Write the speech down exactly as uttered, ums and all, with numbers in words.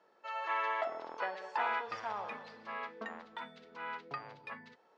The Summer Sound.